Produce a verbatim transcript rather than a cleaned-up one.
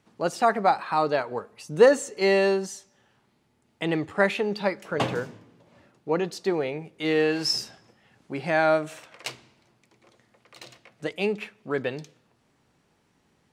Let's talk about how that works. This is an impression type printer. What it's doing is we have the ink ribbon